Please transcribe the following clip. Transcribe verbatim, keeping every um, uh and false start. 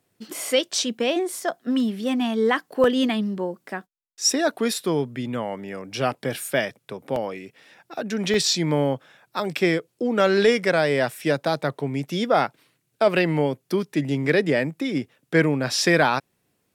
Se ci penso, mi viene l'acquolina in bocca. Se a questo binomio già perfetto poi aggiungessimo anche un'allegra e affiatata comitiva, avremmo tutti gli ingredienti per una serata